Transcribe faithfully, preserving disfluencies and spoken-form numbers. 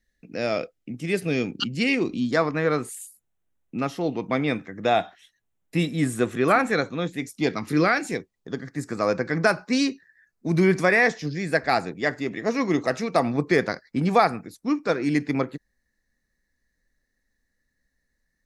э, интересную идею, и я вот, наверное, нашел тот момент, когда ты из-за фрилансера становишься экспертом. Фрилансер, это, как ты сказал, это когда ты удовлетворяешь чужие заказы. Я к тебе прихожу и говорю, хочу там вот это. И неважно, ты скульптор или ты маркетолог.